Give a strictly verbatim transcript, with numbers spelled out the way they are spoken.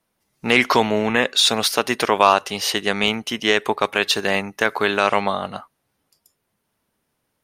Nel comune sono stati trovati insediamenti di epoca precedente a quella romana.